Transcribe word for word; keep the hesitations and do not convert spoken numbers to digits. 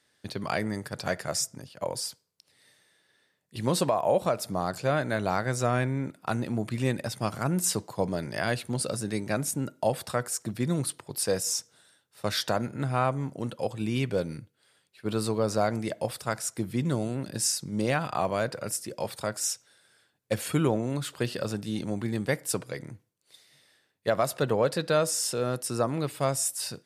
mit dem eigenen Karteikasten nicht aus. Ich muss aber auch als Makler in der Lage sein, an Immobilien erstmal ranzukommen. Ja, ich muss also den ganzen Auftragsgewinnungsprozess verstanden haben und auch leben. Ich würde sogar sagen, die Auftragsgewinnung ist mehr Arbeit als die Auftragserfüllung, sprich also die Immobilien wegzubringen. Ja, was bedeutet das? Äh, zusammengefasst,